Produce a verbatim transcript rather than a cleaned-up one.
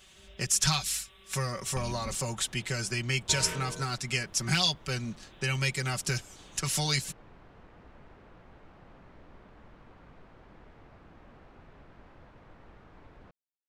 it's tough for for a lot of folks because they make just enough not to get some help, and they don't make enough to to fully.